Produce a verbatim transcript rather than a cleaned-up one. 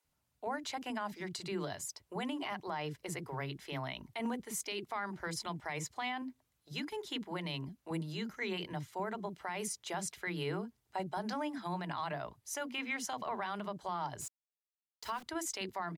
or checking off your to-do list. Winning at life is a great feeling. And with the State Farm Personal Price Plan, you can keep winning when you create an affordable price just for you by bundling home and auto. So give yourself a round of applause. Talk to a State Farm